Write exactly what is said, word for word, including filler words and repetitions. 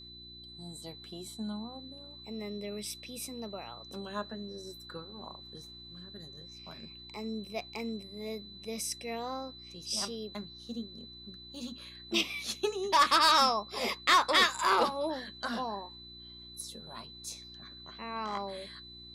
Is there peace in the world now? And then there was peace in the world. And what happened to this girl? This, what happened to this one? And the, and the, this girl, Daisy, she... I'm, I'm hitting you. I'm hitting I'm hitting you. Ow! Ow, ow, ow! Oh. That's right. Ow.